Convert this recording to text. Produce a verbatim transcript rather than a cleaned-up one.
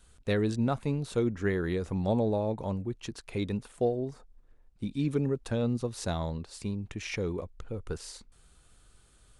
There is nothing so dreary as a monologue on which its cadence falls. The even returns of sound seem to show a purpose.